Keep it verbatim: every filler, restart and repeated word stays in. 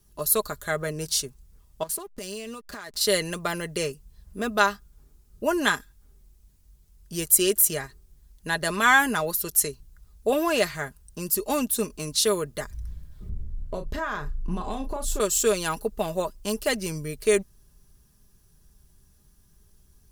Oso kakraba n'echi. Oso panyin no ka che ne ba no de, me ba, wo na yetietia na damara na wo so te. Wo ho ye ha nti ontum enchew da. Opa ma onko soro soro Nyankopon ho enka jimbirike